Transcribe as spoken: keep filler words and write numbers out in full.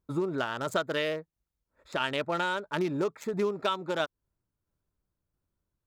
अजून ल्हान आसात रे? शाणेपणान आनी लक्ष दिवन काम करात.